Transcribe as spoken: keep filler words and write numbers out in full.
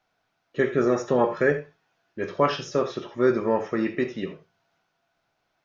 Quelques instants après, les trois chasseurs se trouvaient devant un foyer pétillant.